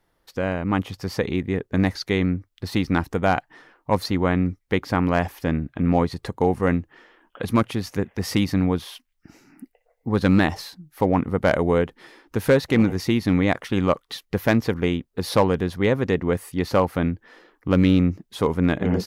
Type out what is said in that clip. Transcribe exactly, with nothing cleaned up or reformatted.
uh, Manchester City the, the next game, the season after that, obviously when Big Sam left and, and Moyes took over, and as much as the, the season was was a mess, for want of a better word, the first game of the season we actually looked defensively as solid as we ever did, with yourself and Lamine sort of in the, in the